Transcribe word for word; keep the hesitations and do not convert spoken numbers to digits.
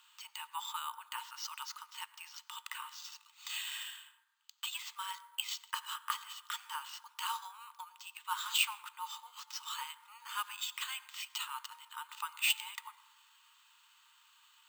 in der Woche und das ist so das Konzept dieses Podcasts. Diesmal ist aber alles anders und darum, um die Überraschung noch hochzuhalten, habe ich kein Zitat an den Anfang gestellt und